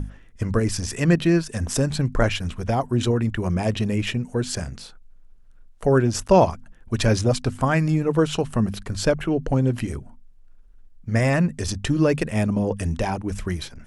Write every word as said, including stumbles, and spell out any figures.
embraces images and sense impressions without resorting to imagination or sense. For it is thought which has thus defined the universal from its conceptual point of view. Man is a two-legged animal endowed with reason.